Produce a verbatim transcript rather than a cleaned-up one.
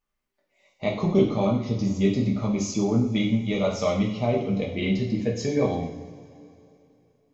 Herr Kuckelkorn kritisierte die Kommission wegen ihrer Säumigkeit und erwähnte die Verzögerung.